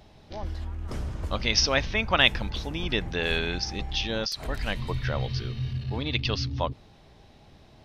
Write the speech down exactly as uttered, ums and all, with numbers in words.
want. Okay, so I think when I completed those, it just... Where can I quick travel to? Well, we need to kill some fuck...